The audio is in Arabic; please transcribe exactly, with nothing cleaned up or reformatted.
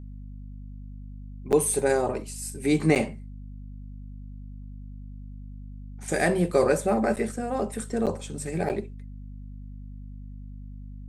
بص بقى يا ريس، فيتنام في انهي قارة؟ اسمع بقى، في اختيارات في اختيارات عشان اسهل عليك.